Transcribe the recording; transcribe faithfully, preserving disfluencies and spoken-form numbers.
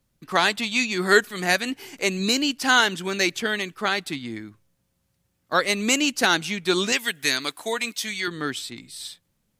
cried to you, you heard from heaven, and many times when they turned and cried to you, or and many times you delivered them according to your mercies.